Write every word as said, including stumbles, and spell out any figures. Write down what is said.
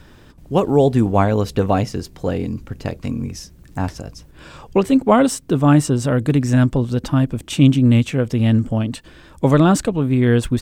What role do wireless devices play in protecting these assets? Well, I think wireless devices are a good example of the type of changing nature of the endpoint. Over the last couple of years, we've